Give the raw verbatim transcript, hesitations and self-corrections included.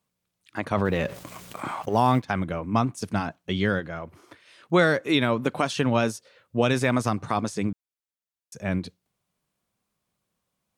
I covered it a long time ago, months, if not a year ago, where, you know, the question was, what is Amazon promising? And